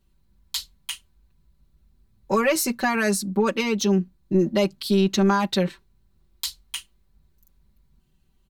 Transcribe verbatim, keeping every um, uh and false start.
O resi karas boɗejum ɗakki tumatir.